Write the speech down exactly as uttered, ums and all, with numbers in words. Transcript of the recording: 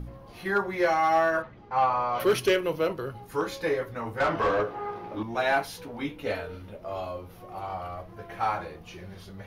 here we are. Uh, first day of November. First day of November. Last weekend of uh, the cottage, and as a